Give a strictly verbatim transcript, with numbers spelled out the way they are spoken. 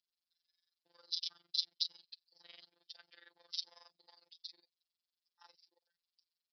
was trying to take land which under Warsaw belonged to I four.